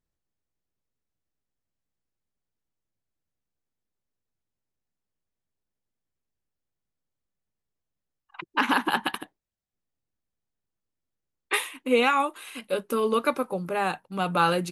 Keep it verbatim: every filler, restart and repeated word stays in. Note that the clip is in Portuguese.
Real, eu tô louca pra comprar uma bala